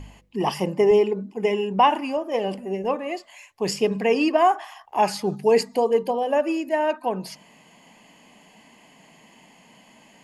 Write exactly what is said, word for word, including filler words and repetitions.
la gente del, del barrio, de alrededores, pues siempre iba a su puesto de toda la vida, con